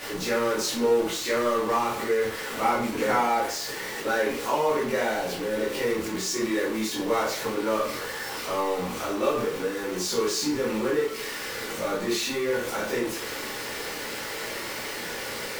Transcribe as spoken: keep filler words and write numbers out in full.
John Smokes, John Rocker, Bobby Cox, like all the guys, man, that came through the city that we used to watch coming up. Um, I love it, man. And so to see them win it uh, this year, I think